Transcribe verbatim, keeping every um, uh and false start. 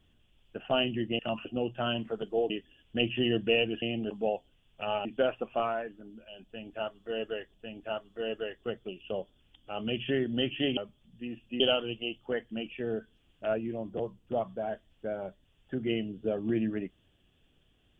to find your game. There's no time for the goalie. Make sure your bed is handleable. Uh, best of fives and, and things happen very, very things happen very, very quickly. So uh, make sure make sure you, uh, these you get out of the gate quick. Make sure uh, you don't go drop back uh, two games uh, really, really.